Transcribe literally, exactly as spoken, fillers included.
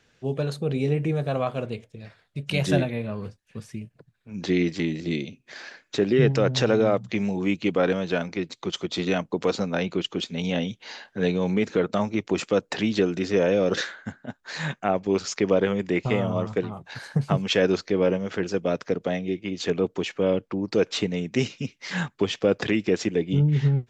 वो पहले उसको रियलिटी में करवा कर देखते हैं कि कैसा जी लगेगा वो वो सीन। जी जी जी। चलिए, तो अच्छा लगा हम्म। आपकी मूवी के बारे में जान के। कुछ कुछ चीजें आपको पसंद आई, कुछ कुछ नहीं आई। लेकिन उम्मीद करता हूँ कि पुष्पा थ्री जल्दी से आए और आप उसके बारे में देखें, और हाँ फिर हाँ। हम शायद उसके बारे में फिर से बात कर पाएंगे कि चलो पुष्पा टू तो अच्छी नहीं थी, पुष्पा थ्री कैसी लगी। हम्म हम्म